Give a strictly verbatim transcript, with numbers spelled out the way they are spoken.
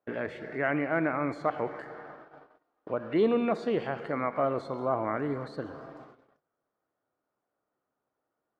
الأشياء. يعني أنا أنصحك، والدين النصيحة كما قال صلى الله عليه وسلم.